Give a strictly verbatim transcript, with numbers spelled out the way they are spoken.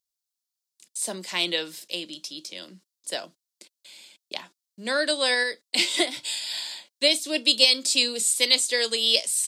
some kind of A B T tune. So, yeah. Nerd alert. This would begin to sinisterly